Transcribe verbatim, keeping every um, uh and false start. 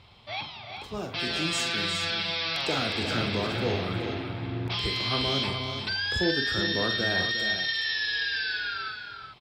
Plug the instrument, dive the turn bar forward, pick a harmonic, pull the turn bar back.